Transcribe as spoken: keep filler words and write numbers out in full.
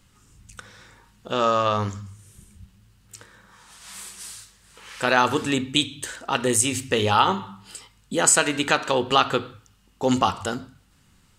uh, care a avut lipit adeziv pe ea, ea s-a ridicat ca o placă compactă